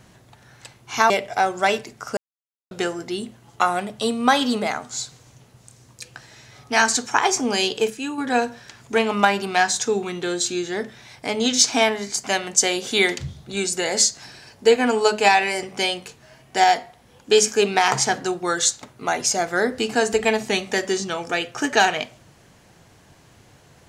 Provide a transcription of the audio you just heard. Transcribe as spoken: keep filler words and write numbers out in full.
How to get a right click ability on a Mighty Mouse. Now, surprisingly, if you were to bring a Mighty Mouse to a Windows user and you just hand it to them and say, here, use this, they're going to look at it and think that basically Macs have the worst mice ever, because they're going to think that there's no right click on it.